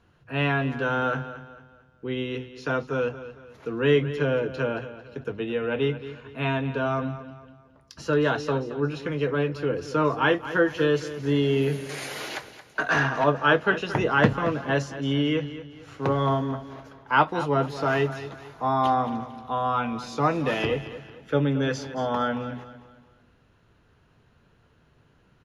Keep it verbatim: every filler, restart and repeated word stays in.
and uh, we set up the, the rig to, to get the video ready. And um, so yeah, so we're just gonna get right into it. So I purchased the I purchased the iPhone S E from Apple's website um, on Sunday, filming this on